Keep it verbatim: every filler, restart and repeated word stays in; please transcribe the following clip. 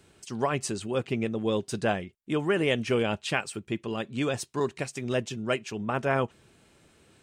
writers working in the world today. You'll really enjoy our chats with people like U S broadcasting legend Rachel Maddow,